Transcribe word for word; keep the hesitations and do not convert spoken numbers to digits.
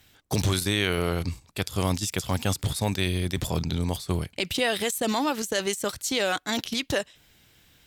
composer euh, quatre-vingt-dix à quatre-vingt-quinze pour cent des, des prods de nos morceaux. Ouais. Et puis euh, récemment, vous avez sorti euh, un clip